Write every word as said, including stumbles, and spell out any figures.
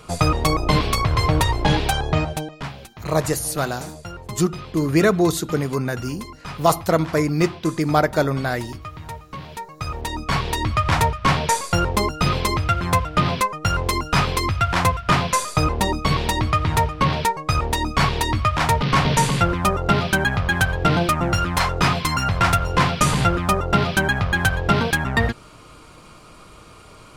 రజస్వల, జుట్టు విరబోసుకుని ఉన్నది, వస్త్రంపై నెత్తుటి మరకలున్నాయి.